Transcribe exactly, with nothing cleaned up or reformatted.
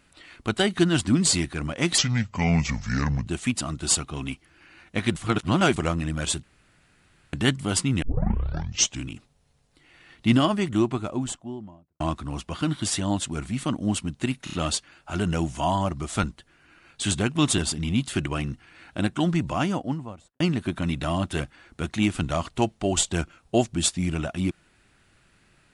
Party kinders doen seker, maar ek sien nie kans of weer moet die fiets aan te sukkel nie. Ek het vir nou verlang universiteit. Dit was nie ons toe nie. Die naweek loop ek 'n ou skoolmaat maak en ons begin gesels oor wie van ons matriekklas hulle nou waar bevind. Soos dikwels is in die niet verdwyn en 'n klompie baie onwaarskynlike kandidate bekleë vandag topposte of bestuur hulle eie